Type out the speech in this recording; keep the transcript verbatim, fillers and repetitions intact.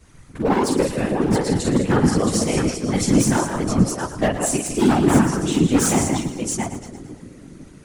To the Council of State, let himself, let himself, that sixty should be sent, should be sent.